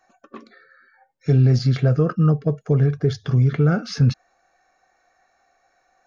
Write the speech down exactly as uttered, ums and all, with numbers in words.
El legislador no pot voler destruir-la sense